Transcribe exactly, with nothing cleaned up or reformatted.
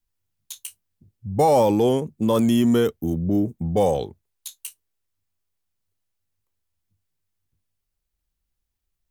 Bọọlụ nọ n'ime ụgbụ bọọlụ.